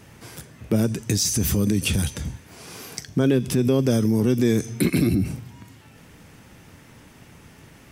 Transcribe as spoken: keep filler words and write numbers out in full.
بعد استفاده کرد. من ابتدا در مورد